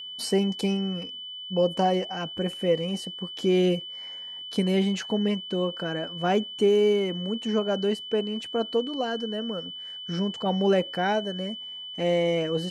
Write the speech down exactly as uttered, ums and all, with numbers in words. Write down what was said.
sei em quem botar a preferência, porque, que nem a gente comentou, cara, vai ter muito jogador experiente pra todo lado, né, mano? Junto com a molecada, né? É, os